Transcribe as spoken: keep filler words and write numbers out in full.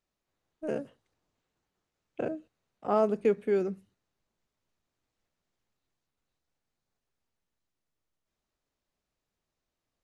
Evet, evet. Ağırlık yapıyorum.